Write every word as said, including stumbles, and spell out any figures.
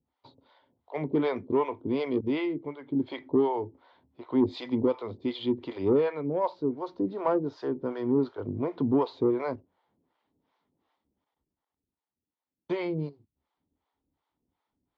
Como que ele entrou no crime ali, quando é que ele ficou reconhecido em Gotham City do jeito que ele é, né? Nossa, eu gostei demais da série também mesmo, cara. Muito boa série, né? Sim,